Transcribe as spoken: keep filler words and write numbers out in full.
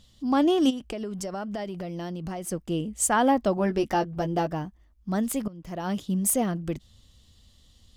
ಮನೇಲಿ ಕೆಲ್ವು ಜವಾಬ್ದಾರಿಗಳ್ನ ನಿಭಾಯ್ಸೋಕೆ ಸಾಲ ತಗೊಳ್ಬೇಕಾಗ್ ಬಂದಾಗ ಮನ್ಸಿಗೊಂಥರ ಹಿಂಸೆ ಆಗ್ಬಿಡ್ತು.